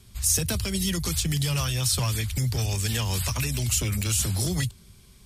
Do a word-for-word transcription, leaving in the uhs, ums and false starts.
Cet après-midi, le coach Emilien Larrière sera avec nous pour venir parler donc de ce gros week-end